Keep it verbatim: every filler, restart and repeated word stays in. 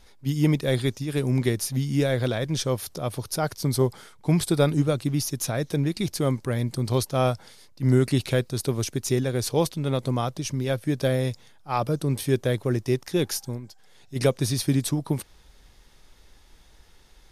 wie ihr mit euren Tieren umgeht, wie ihr eure Leidenschaft einfach zeigt und so, kommst du dann über eine gewisse Zeit dann wirklich zu einem Brand und hast da die Möglichkeit, dass du was Spezielleres hast und dann automatisch mehr für deine Arbeit und für deine Qualität kriegst. Und ich glaube, das ist für die Zukunft